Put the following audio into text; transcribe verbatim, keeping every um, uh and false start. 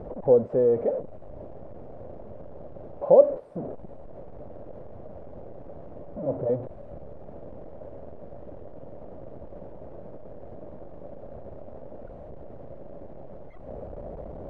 José, ¿qué? Hot. Ok.